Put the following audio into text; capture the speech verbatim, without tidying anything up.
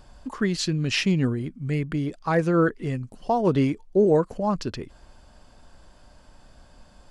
Increase in machinery may be either in quality or quantity.